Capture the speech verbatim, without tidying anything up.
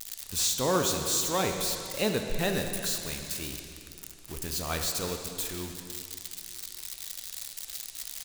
"The stars and stripes, and the pennant," exclaimed he, with his eyes still at the tube.